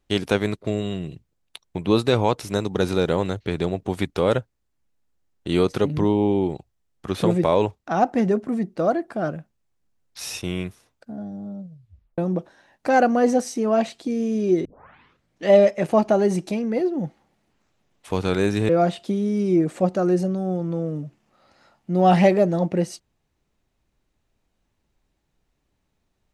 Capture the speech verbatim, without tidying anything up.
Ele tá vindo com, com duas derrotas, né, no Brasileirão, né? Perdeu uma pro Vitória e outra Sim. pro, pro Pro São Vi... Paulo. Ah, perdeu pro Vitória, cara? Sim. Caramba. Cara, mas assim, eu acho que é, é Fortaleza e quem mesmo? Fortaleza e... Re- Eu acho que Fortaleza não, não, não arrega não pra esse